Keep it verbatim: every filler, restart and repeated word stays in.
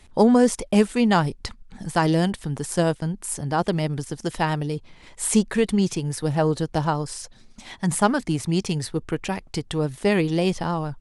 Almost every night, as I learned from the servants and other members of the family, secret meetings were held at the house, and some of these meetings were protracted to a very late hour.